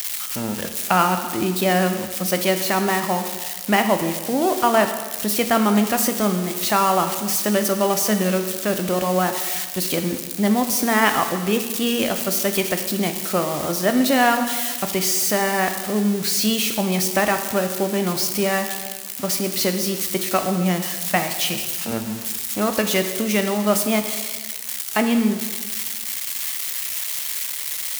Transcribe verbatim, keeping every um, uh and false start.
Hmm. A je v podstatě třeba mého, mého věku, ale prostě ta maminka si to nepřála. Stylizovala se do, do, do role prostě nemocné a oběti a v podstatě tatínek zemřel a ty se musíš o mě starat, tvoje povinnost je vlastně převzít teďka o mě péči. Hmm. Jo, takže tu ženu vlastně ani